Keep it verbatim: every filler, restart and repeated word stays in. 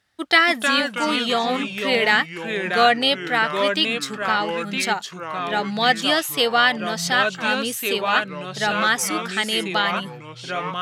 एउटा जीवको यौन क्रीडा गर्ने प्राकृतिक झुकाउ हुन्छ र मद्य सेवा, नसा, आमिष सेवा र मासु खाने बानी।